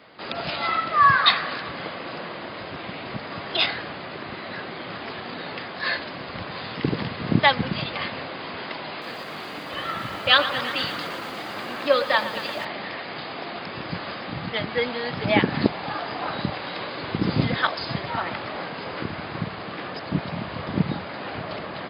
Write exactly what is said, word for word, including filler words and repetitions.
站不起来，标准地又站不起来了。人生就是这样，时好时坏。